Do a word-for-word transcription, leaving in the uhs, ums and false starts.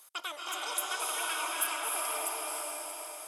Per tant,